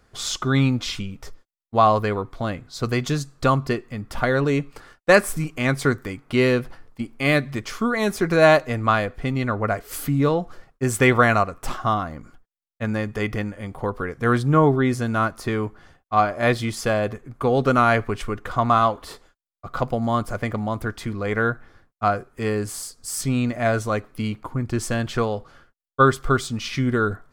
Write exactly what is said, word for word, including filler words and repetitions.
screen cheat while they were playing. So they just dumped it entirely. That's the answer they give. The an- the true answer to that, in my opinion, or what I feel, is they ran out of time and they, they didn't incorporate it. There was no reason not to. Uh, as you said, GoldenEye, which would come out a couple months, I think a month or two later, uh, is seen as like the quintessential first-person shooter